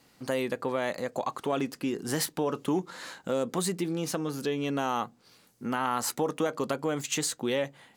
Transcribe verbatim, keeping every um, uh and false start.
Tady takové jako aktualitky ze sportu. Pozitivní samozřejmě na, na sportu jako takovém v Česku je,